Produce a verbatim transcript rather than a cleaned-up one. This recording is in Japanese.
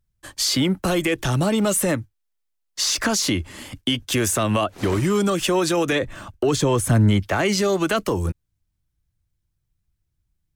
心配でたまりません。しかし、一休さんは余裕の表情で和尚さんに大丈夫だとう